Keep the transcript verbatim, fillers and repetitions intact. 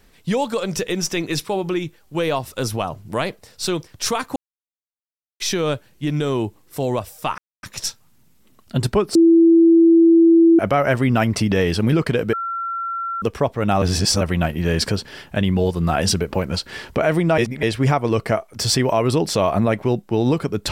your gut instinct is probably way off as well, right? So track what make sure you know for a fact. And to put about every ninety days, and we look at it a bit, the proper analysis is every ninety days, because any more than that is a bit pointless. But every ninety days we have a look at to see what our results are, and like we'll we'll look at the top